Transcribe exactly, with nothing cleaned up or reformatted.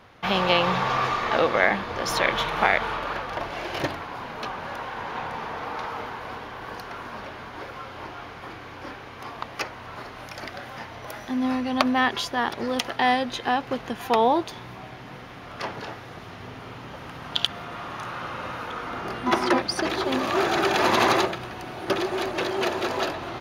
hanging over the serged part. And then we're going to match that lip edge up with the fold. And start stitching.